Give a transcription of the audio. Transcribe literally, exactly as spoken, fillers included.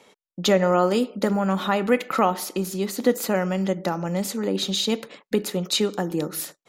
Generally, the monohybrid cross is used to determine the dominance relationship between two alleles.